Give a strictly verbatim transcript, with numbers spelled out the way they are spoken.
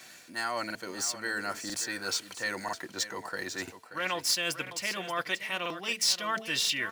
now, and if it was severe enough, you'd see this potato market just go crazy. Reynolds says the potato market had a late start this year.